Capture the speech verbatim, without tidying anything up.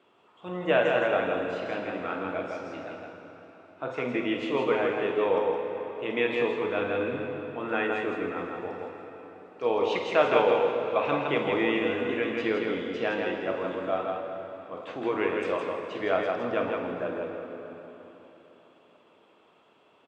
혼자 살아가는 시간들이 많은 것 같습니다. 학생들이 수업을 할 때도 대면 수업보다는 온라인 수업이 많고 또 식사도 함께 모여있는 이런 지역이 제한되어 있다 보니까 뭐 투고를 해서 집에 와서 혼자 먹는다든지